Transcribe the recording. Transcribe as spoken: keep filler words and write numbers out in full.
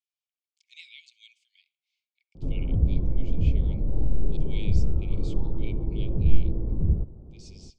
And yeah, that was a win for me. Like, it's funny, I feel like I'm usually sharing all the ways that I screw up. I'm not, uh, this is,